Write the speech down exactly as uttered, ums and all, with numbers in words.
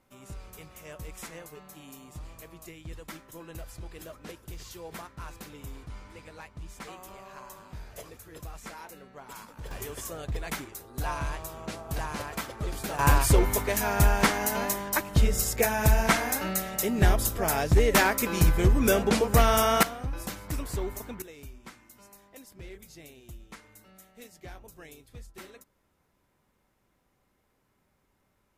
Inhale, exhale with ease. Every day of the week, rolling up, smoking up, making sure my eyes bleed. Nigga like me, stay get high. In the crib, outside in the ride. Yo, son, can I get a light? Light, I'm so fucking high, I can kiss the sky. And now I'm surprised that I could even remember my rhymes. Cause I'm so fucking blazed. And it's Mary Jane. It's got my brain twisted like